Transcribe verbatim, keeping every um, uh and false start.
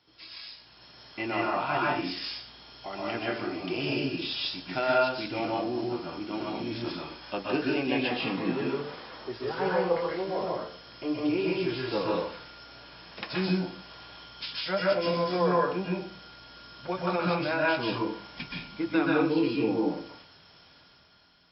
and our bodies are never engaged because we don't move them, we don't use them. A good thing that you can do is lie on the floor, engage yourself, do stretch on the floor, do what comes natural, get that motion going.